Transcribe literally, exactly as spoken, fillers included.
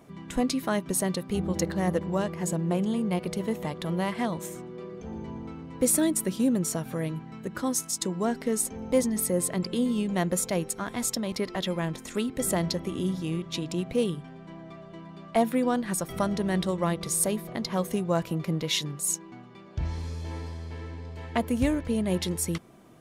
twenty-five percent of people declare that work has a mainly negative effect on their health. Besides the human suffering, the costs to workers, businesses and E U member states are estimated at around three percent of the E U G D P. Everyone has a fundamental right to safe and healthy working conditions. At the European Agency